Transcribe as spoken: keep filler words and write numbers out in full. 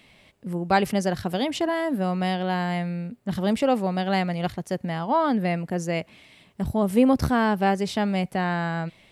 והוא בא לפני זה לחברים שלהם, ואומר להם, לחברים שלו, ואומר להם, אני הולך לצאת מהארון, והם כזה, אנחנו אוהבים אותך, ואז יש שם את ה...